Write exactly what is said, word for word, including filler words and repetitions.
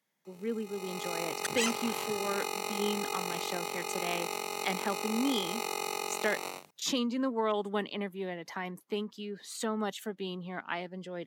will really, really enjoy it. Thank you for being on my show here today and helping me start changing the world one interview at a time. Thank you so much for being here. I have enjoyed